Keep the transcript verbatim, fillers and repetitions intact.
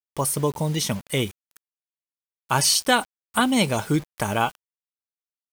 possible condition A 明日雨が降ったら